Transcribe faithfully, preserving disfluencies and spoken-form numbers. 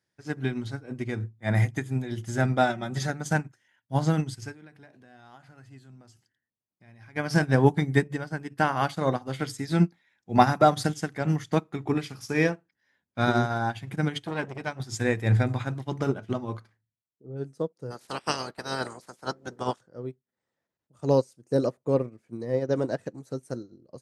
ملتزم للمسلسلات قد كده، يعني حتّة إن الالتزام بقى ما عنديش مثلًا معظم المسلسلات يقول لك لأ ده عشرة season مثلًا، يعني حاجة مثلًا The Walking Dead دي مثلًا دي بتاع عشرة والّا حداشر season ومعاها بقى مسلسل كمان مشتق لكل شخصية، إمم. فعشان كده ما ليش تُقل قد كده على المسلسلات يعني فاهم، باحب أفضّل الأفلام أكتر. بالضبط، هي الصراحة كده المسلسلات بتبوّخ أوي، وخلاص بتلاقي الأفكار في النهاية دايمًا آخر مسلسل أص